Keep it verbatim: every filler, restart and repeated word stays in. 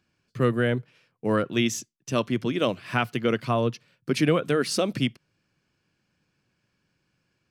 program, or at least tell people you don't have to go to college. But you know what? There are some people